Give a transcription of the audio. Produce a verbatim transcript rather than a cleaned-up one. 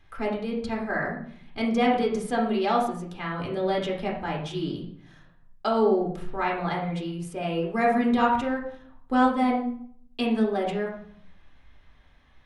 credited to her, and debited to somebody else's account in the ledger kept by G. Oh, primal energy, you say, Reverend Doctor? Well then, in the ledger